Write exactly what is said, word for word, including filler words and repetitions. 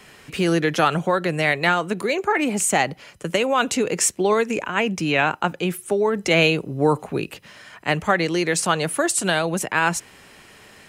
P leader John Horgan there. Now, the Green Party has said that they want to explore the idea of a four-day work week. And party leader Sonia Furstenau was asked